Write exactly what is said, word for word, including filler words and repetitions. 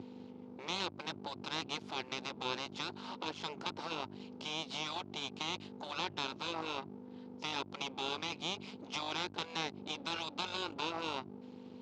मैं अपने पुत्तरै गी फड़ने दे बारे च आशंकत हा कि जे ओह् टीके कोला डरदा हा ते अपनी बाह्में गी जोरै कन्नै इद्धर उद्धर ल्हांदा हा।